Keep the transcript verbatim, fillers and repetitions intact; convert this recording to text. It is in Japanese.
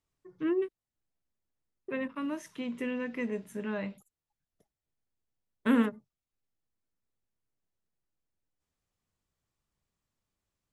うん、これ話聞いてるだけで辛い。うん。